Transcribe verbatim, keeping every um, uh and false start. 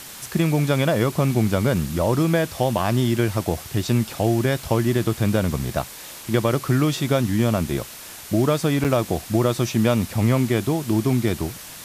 스크린 공장이나 에어컨 공장은 여름에 더 많이 일을 하고 대신 겨울에 덜 일해도 된다는 겁니다. 이게 바로 근로시간 유연화인데요. 몰아서 일을 하고 몰아서 쉬면 경영계도 노동계도